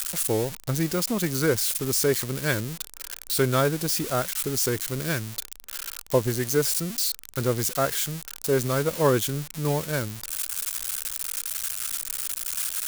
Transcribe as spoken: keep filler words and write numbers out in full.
Therefore, as he does not exist for the sake of an end, so neither does he act for the sake of an end. Of his existence and of his action there is neither origin nor end.